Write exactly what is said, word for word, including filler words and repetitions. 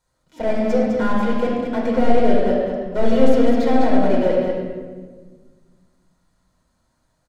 French African അധികാരികൾക്ക് വലിയ സുരക്ഷാ നടപടികൾ.